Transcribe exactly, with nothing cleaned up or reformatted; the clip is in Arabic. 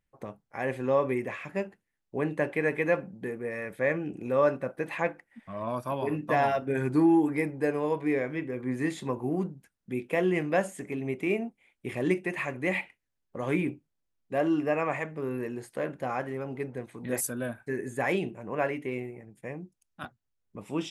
طب عارف اللي هو بيضحكك وانت كده كده ب- ب- فاهم اللي هو انت بتضحك اه طبعا وانت طبعا. بهدوء جدا، وهو بيعمل ما بيبذلش مجهود، بيتكلم بس كلمتين يخليك تضحك ضحك رهيب. ده ال- ده انا بحب الستايل بتاع عادل امام جدا في يا الضحك. سلام. الزعيم هنقول عليه تاني يعني، فاهم؟ ما فيهوش